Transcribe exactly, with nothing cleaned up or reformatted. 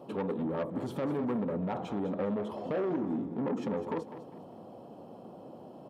to one that you have, because feminine women are naturally and almost wholly emotional, of course.